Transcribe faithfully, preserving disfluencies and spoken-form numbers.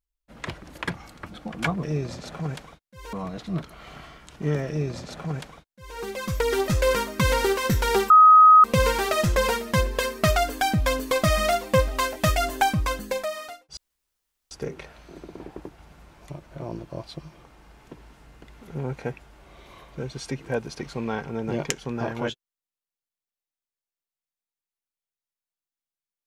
It's quite bubbly. It is, it's quite right, isn't it? Yeah, it is, it's quite. Stick. Might go on the bottom. Oh, okay. There's a sticky pad that sticks on that, and then that yep. clips on there.